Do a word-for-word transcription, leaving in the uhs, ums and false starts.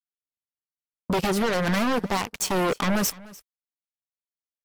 Because really, when I look back to almost